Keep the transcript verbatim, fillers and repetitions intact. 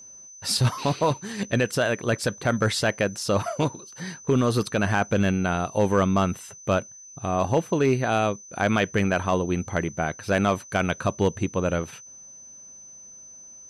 So, and it's like, like September second. So who knows what's going to happen in uh, over a month. But uh, hopefully uh, I might bring that Halloween party back, because I know I've gotten a couple of people that have